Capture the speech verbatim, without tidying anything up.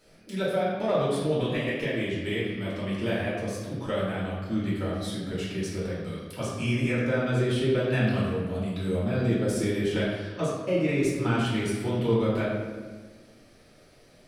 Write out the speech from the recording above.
Illetve paradox módon egyre kevésbé, mert amit lehet, azt Ukrajnának küldik a szűkös készletekből. Az én értelmezésében nem nagyon van idő a mellébeszélésre, az egyrészt másrészt fontolgatás,